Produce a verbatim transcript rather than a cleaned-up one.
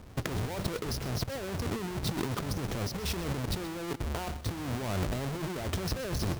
Because water is transparent, we need to increase the transmission of the material up to one. And here we are, transparency.